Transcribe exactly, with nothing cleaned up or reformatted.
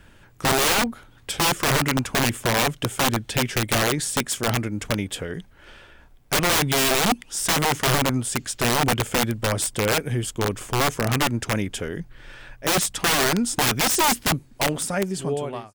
Glenelg, two for one hundred twenty-five, defeated Tea Tree Gully, six for one hundred twenty-two. Adelaide Uni, seven for one hundred sixteen, were defeated by Sturt, who scored four for one hundred twenty-two. East Torrens, now this is the, I'll save this one to last.